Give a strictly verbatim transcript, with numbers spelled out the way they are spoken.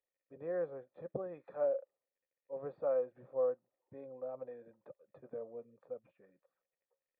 Veneers are typically cut oversized before being laminated into their wooden substrates.